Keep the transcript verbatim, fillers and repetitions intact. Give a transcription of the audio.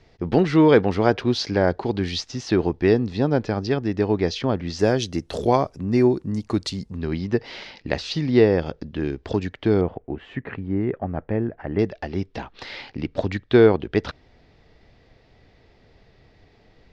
Bonjour et bonjour à tous. La Cour de justice européenne vient d'interdire des dérogations à l'usage des trois néonicotinoïdes. La filière de producteurs au sucrier en appelle à l'aide à l'État. Les producteurs de pétrole